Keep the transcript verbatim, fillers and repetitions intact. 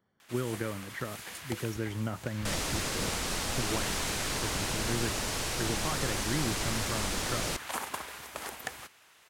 will go in the truck because there's nothing that keeps it away. There's a, there's a pocket of grease coming from the truck.